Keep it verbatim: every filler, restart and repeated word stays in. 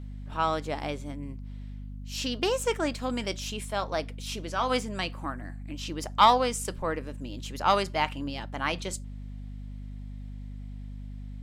apologize. And she basically told me that she felt like she was always in my corner and she was always supportive of me and she was always backing me up. And I just